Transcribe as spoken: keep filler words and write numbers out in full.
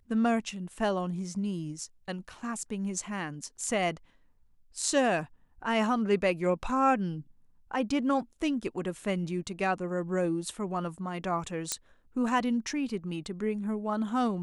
The merchant fell on his knees, and clasping his hands, said, "Sir, I humbly beg your pardon. I did not think it would offend you to gather a rose for one of my daughters, who had entreated me to bring her one home,